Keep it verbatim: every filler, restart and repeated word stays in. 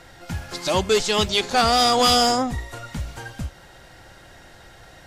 Co byś odjechała?